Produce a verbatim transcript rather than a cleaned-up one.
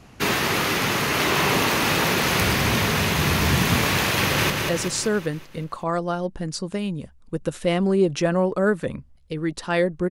As a servant in Carlisle, Pennsylvania, with the family of General Irving, a retired British